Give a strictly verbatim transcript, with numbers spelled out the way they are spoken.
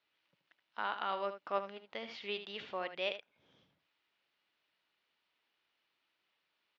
Are our commuters ready for that?